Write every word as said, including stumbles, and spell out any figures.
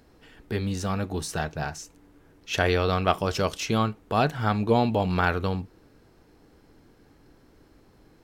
به میزان گسترده است. شیادان و قاچاقچیان باید همگام با مردم